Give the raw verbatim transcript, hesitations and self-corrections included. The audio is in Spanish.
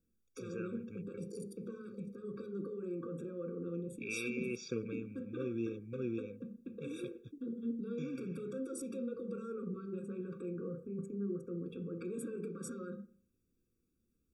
Está, está buscando cobre y encontré oro, una beneficio. Eso mismo, muy bien, muy bien. No, me encantó, tanto así que me he comprado los mangas, ahí los tengo. Sí, sí me gustó mucho, porque quería saber qué pasaba.